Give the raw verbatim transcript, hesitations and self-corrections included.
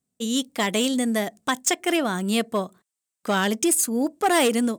ഈ കടയിൽ നിന്ന് പച്ചക്കറി വാങ്ങിയപ്പോ ക്വാളിറ്റി സൂപ്പറായിരുന്നു.